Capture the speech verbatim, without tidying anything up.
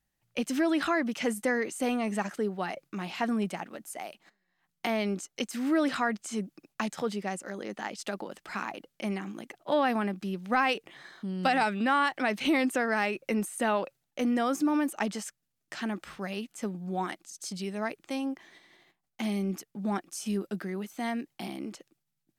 it's really hard because they're saying exactly what my Heavenly Dad would say. And it's really hard to, I told you guys earlier that I struggle with pride. And I'm like, oh, I want to be right, mm. but I'm not. My parents are right. And so in those moments, I just kind of pray to want to do the right thing and want to agree with them and